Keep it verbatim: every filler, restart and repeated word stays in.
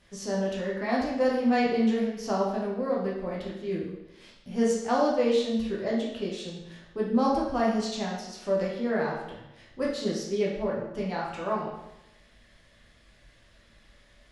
The senator, granting that he might injure himself in a worldly point of view. His elevation through education would multiply his chances for the hereafter, which is the important thing after all.